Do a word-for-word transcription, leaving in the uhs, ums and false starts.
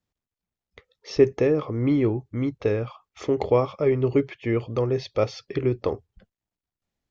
Ces terres mi-eau mi-terre font croire à une rupture dans l'espace et le temps.